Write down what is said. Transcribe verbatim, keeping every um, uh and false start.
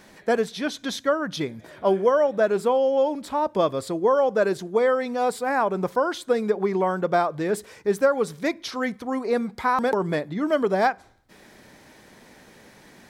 that is just discouraging, a world that is all on top of us, a world that is wearing us out. And the first thing that we learned about this is there was victory through empowerment. Do you remember that?